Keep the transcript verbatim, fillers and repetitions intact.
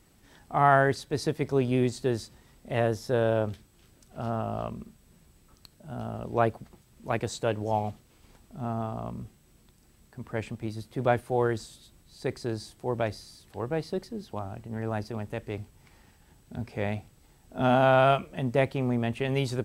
are specifically used as, as uh, um, uh, like, like a stud wall. Um, compression pieces, two by fours, sixes, four by, four by sixes? Wow, I didn't realize they went that big. Okay. Uh, and decking we mentioned, and these are the